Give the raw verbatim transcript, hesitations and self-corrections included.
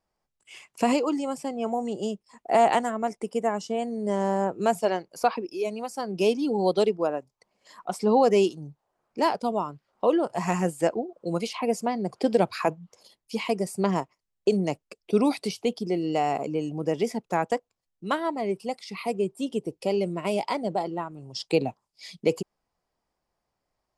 فهيقول لي مثلًا يا مامي إيه، آآ أنا عملت كده عشان آه مثلًا صاحب يعني مثلًا جه لي وهو ضارب ولد، أصل هو ضايقني، لأ طبعًا، هاقول له هاهزّقه وما فيش حاجة اسمها إنك تضرب حد، في حاجة اسمها إنك تروح تشتكي لل للمُدرسة بتاعتك، ما عملتلكش حاجة تيجي تتكلم معايا، أنا بقى اللي أعمل مشكلة، لكن